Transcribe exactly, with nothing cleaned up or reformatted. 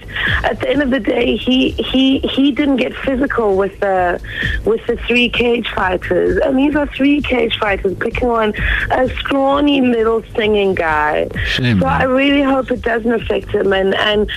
At the end of the day, he he he didn't get physical with the with the three cage fighters, and these are three cage fighters picking on a scrawny little singing guy. Shame, so man. I really hope it doesn't affect him, and and